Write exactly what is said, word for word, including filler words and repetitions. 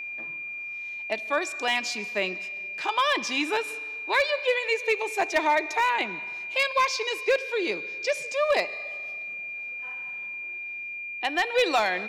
At first glance, you think, come on, Jesus, why are you giving these people such a hard time? Hand washing is good for you. Just do it. And then we learn